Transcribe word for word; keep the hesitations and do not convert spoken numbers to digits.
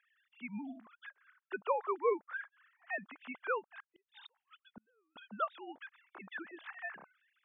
He moved. The dog awoke, and he felt its soft nose nuzzled into his hand.